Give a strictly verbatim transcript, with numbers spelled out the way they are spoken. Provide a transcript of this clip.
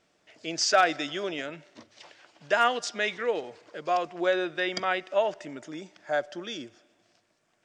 Inside the Union, doubts may grow about whether they might ultimately have to leave.